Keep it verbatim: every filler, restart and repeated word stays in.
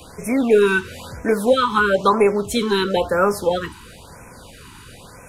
vu le, le voir dans mes routines matin, soir.